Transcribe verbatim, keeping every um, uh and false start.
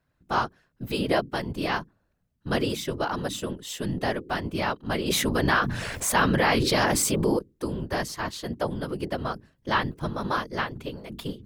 ꯚꯤꯔꯥ ꯄꯥꯟꯗ꯭ꯌꯥ, ꯃꯔꯤꯁꯨꯕ ꯑꯃꯁꯨꯡ ꯁꯨꯟꯗꯔ ꯄꯥꯟꯗ꯭ꯌꯥ ꯃꯔꯤꯁꯨꯕꯅ ꯁꯥꯝꯔꯥꯖ꯭ꯌ ꯑꯁꯤꯕꯨ ꯇꯨꯡꯗ ꯁꯥꯁꯟ ꯇꯧꯅꯕꯒꯤꯗꯃꯛ ꯂꯥꯟꯐꯝ ꯑꯃ ꯂꯥꯟꯊꯦꯡꯅꯈꯤ꯫